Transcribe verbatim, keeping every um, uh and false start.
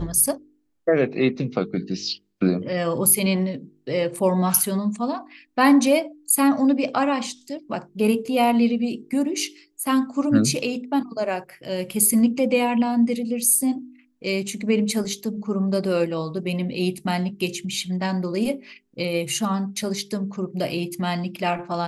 olması. Evet, eğitim fakültesi diyorum. E, o senin e, formasyonun falan. Bence sen onu bir araştır. Bak, gerekli yerleri bir görüş. Sen kurum Hı. içi eğitmen olarak e, kesinlikle değerlendirilirsin. E, çünkü benim çalıştığım kurumda da öyle oldu. Benim eğitmenlik geçmişimden dolayı e, şu an çalıştığım kurumda eğitmenlikler falan